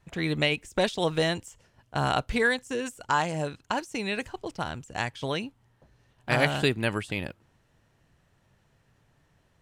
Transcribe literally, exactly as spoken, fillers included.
to make special events uh, appearances. I have I've seen it a couple times actually. I actually uh, have never seen it.